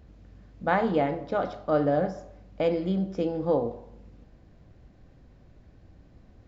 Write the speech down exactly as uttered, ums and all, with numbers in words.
Bai Yan George Oehlers and Lim Cheng Hoe